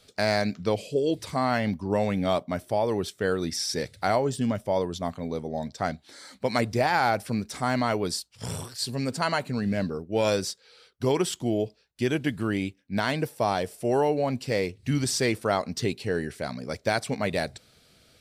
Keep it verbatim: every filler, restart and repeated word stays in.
And the whole time growing up, my father was fairly sick. I always knew my father was not going to live a long time. But my dad, from the time I was, from the time I can remember, was go to school, get a degree, nine to five, four oh one k, do the safe route, and take care of your family. Like, that's what my dad